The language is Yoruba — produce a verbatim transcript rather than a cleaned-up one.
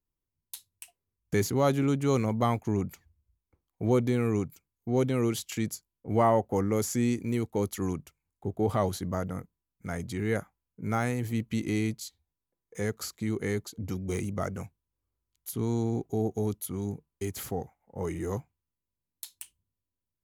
tẹ̀síwájú lójú ọ̀nà Bank Road, Warden Road, Warden Road Street, wa ọkọ̀ lọ sí New Court Road, Cocoa House, Ìbàdàn, Nàìjíríà, nine V P H X Q X Dùgbẹ̀, Ìbàdàn, two thousand two eighty-four, Ọ̀yọ́.